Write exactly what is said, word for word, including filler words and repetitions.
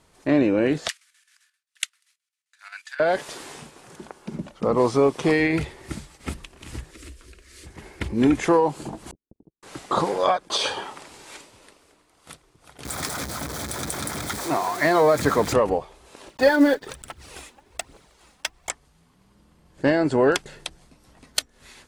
Anyways, contact, throttle's okay, neutral, clutch. Oh, and electrical trouble. Damn it! Fans work.